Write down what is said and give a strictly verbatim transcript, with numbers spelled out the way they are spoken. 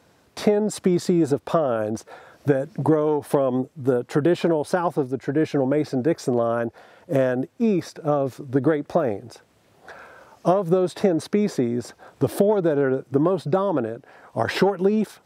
ten species of pines that grow from the traditional, south of the traditional Mason-Dixon line and east of the Great Plains. Of those ten species, the four that are the most dominant are shortleaf,